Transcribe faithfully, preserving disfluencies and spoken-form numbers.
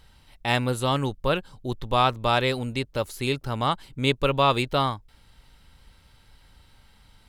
Amazon उप्पर उत्पाद बारै उं'दी तफसील थमां में प्रभावत आं।